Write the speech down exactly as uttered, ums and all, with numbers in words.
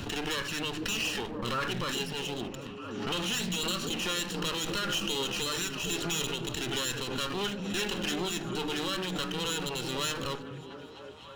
употреблять вино в пищу ради болезни желудка. Но в жизни у нас случается порой так, что человек чрезмерно употребляет алкоголь, и это приводит к заболеванию, которое мы называем алкоголем.